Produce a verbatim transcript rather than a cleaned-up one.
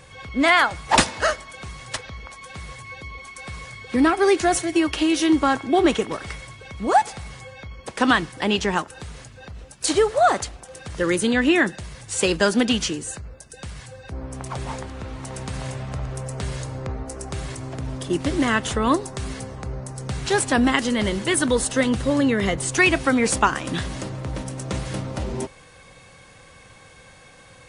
Now! You're not really dressed for the occasion, but we'll make it work. What? Come on, I need your help. To do what? The reason you're here. Save those Medicis. Keep it natural. Just imagine an invisible string pulling your head straight up from your spine.